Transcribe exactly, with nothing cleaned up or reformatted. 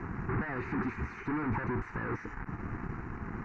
Ja, ich finde die Stimme im Portal zwei ist